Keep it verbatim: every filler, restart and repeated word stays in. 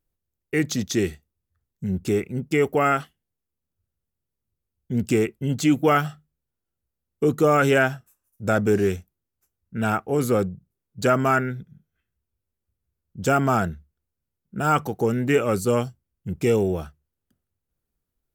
echiche nke nkekwa nke nchịkwa oke ọhịa dabere na ụzọ German German n'akụkụ ndị ọzọ nke ụwa.